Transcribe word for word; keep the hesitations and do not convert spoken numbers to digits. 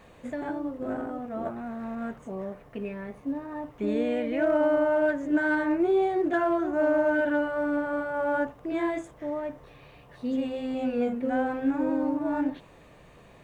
Заворот, о, князь наперед, знамя дал ворот, князь хоть химит давно он